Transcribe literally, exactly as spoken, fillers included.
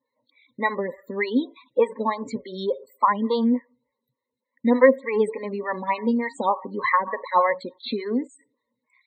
Number three is going to be finding, number three is going to be reminding yourself that you have the power to choose.